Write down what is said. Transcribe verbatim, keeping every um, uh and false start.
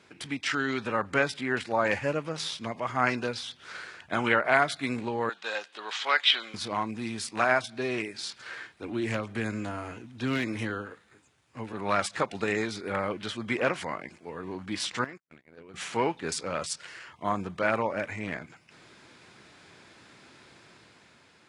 to be true, that our best years lie ahead of us, not behind us. And we are asking, Lord, that the reflections on these last days that we have been uh, doing here over the last couple days uh, just would be edifying, Lord. It would be strengthening. It would focus us on the battle at hand.